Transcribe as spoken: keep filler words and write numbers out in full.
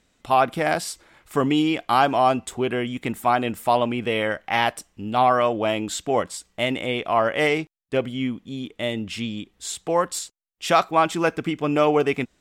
podcasts. For me, I'm on Twitter. You can find and follow me there at Nara Weng Sports, N A R A W E N G Sports. Chuck, why don't you let the people know where they can